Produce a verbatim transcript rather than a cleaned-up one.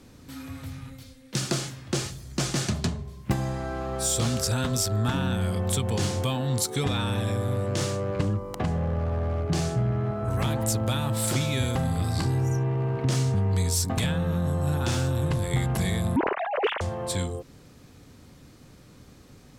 Sometimes my double bones collide, racked by fears, misguided.